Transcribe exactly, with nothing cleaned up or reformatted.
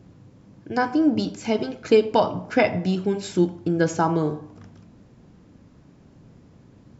nothing beats having Claypot Crab Bee Hoon Soup in the summer